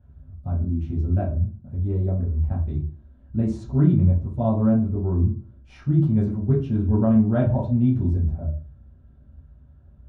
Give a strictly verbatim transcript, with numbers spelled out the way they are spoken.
I believe she is eleven, a year younger than Kathy, lay screaming at the farther end of the room, shrieking as if witches were running red-hot needles into her.